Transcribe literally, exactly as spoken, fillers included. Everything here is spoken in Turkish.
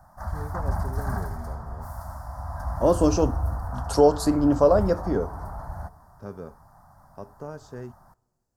Neydi hatırlamıyorum ben ya. Ama sonuçta o throat singing'i falan yapıyor. Tabii. Hatta şey